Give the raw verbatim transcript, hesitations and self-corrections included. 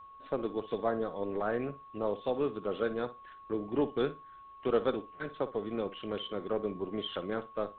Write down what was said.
do głosowania online na osoby, wydarzenia lub grupy, które według Państwa powinny otrzymać nagrodę burmistrza miasta